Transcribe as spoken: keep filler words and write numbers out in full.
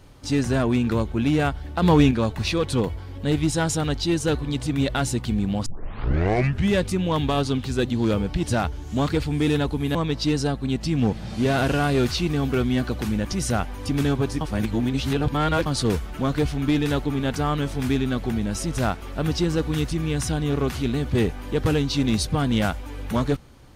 cheza winga wa kulia ama winga wa kushoto, na hivi sasa anacheza kwenye timu ya ASEC Mimosas. Pia timu ambazo mchezaji huyo amepita mwaka elfu mbili na kumi na nane amecheza kwenye timu ya Rayo chini ya umri wa miaka kumi na tisa, timu inayopatikana fainali kuminishinda maana Faso. Mwaka elfu mbili na kumi na tano elfu mbili na kumi na sita amecheza kwenye timu ya San Roque Lepe ya pale nchini Hispania. Mwaka